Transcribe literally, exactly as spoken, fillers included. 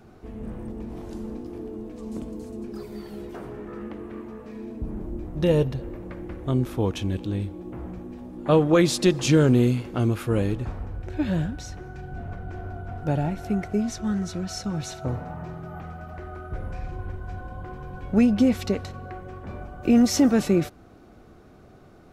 Dead, unfortunately. A wasted journey, I'm afraid. Perhaps. But I think these ones are resourceful. We gift it in sympathy